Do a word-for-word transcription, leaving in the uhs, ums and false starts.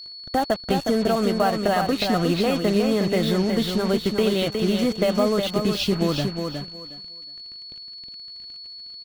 При синдроме Барретта обычного является элементом желудочного эпителия слизистой оболочки пищевода.